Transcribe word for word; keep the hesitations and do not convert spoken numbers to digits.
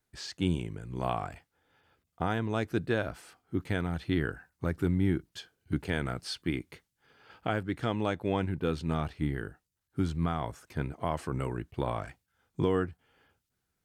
scheme and lie. I am like the deaf, who cannot hear, like the mute, who cannot speak. I have become like one who does not hear, whose mouth can offer no reply. Lord,